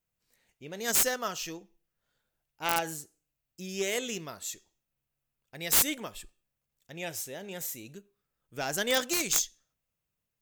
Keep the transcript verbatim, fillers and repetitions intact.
אם אני אעשה משהו, אז יהיה לי משהו. אני אשיג משהו. אני אעשה, אני אשיג, ואז אני ארגיש.